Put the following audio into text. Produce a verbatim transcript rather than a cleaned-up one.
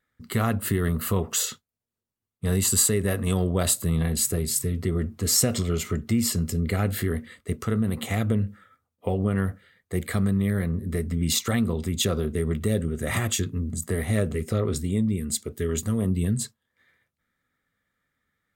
God-fearing folks. You know, they used to say that in the Old West in the United States. They, they were, the settlers were decent and God-fearing. They put them in a cabin all winter. They'd come in there and they'd be strangled each other. They were dead with a hatchet in their head. They thought it was the Indians, but there was no Indians.